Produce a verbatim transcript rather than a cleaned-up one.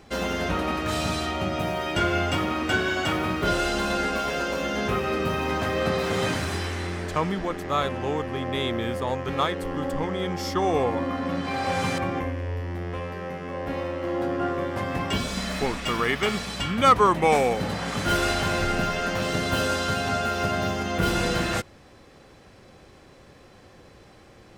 Tell me what thy lordly name is on the night's Plutonian shore. Quoth the raven, nevermore.